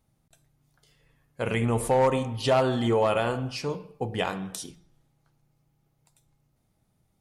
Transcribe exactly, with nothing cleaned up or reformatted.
Rinofori gialli o arancio o bianchi.